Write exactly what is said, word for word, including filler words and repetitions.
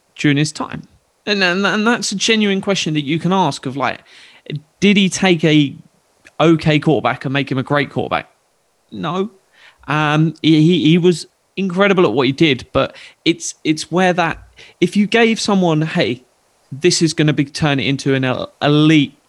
during his time? And, and and that's a genuine question that you can ask of like, did he take a okay quarterback and make him a great quarterback? No. Um, he, he was incredible at what he did, but it's it's where that, if you gave someone, hey, this is going to be turn it into an elite